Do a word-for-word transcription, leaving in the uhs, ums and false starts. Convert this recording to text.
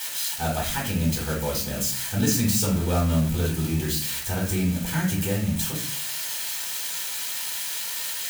uh, by hacking into her voicemails and listening to some of the well-known political leaders that have been apparently getting in touch.